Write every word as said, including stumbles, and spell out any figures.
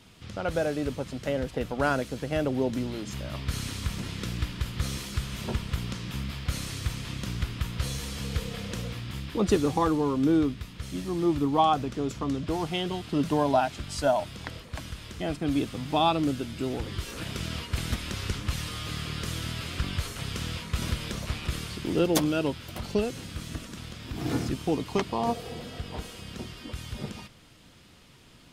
It's not a bad idea to put some painter's tape around it because the handle will be loose now. Once you have the hardware removed, you remove the rod that goes from the door handle to the door latch itself. Again, it's going to be at the bottom of the door here. It's a little metal clip. So you pull the clip off.